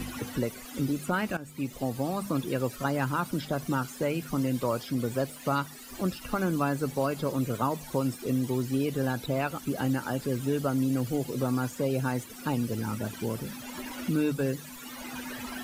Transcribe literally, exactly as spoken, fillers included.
Mit Blick in die Zeit, als die Provence und ihre freie Hafenstadt Marseille von den Deutschen besetzt war und tonnenweise Beute und Raubkunst in Gosier de la Terre, wie eine alte Silbermine hoch über Marseille heißt, eingelagert wurde. Möbel,